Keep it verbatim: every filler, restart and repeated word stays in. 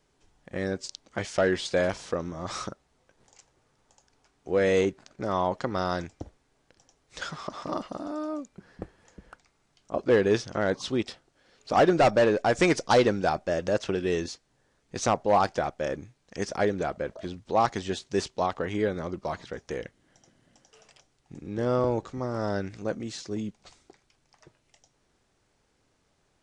And it's my fire staff from, uh... Wait, no, come on. Oh, there it is. Alright, sweet. So item.bed, I think it's item.bed, that's what it is. It's not block.bed. It's item.bed, because block is just this block right here, and the other block is right there. No, come on, let me sleep.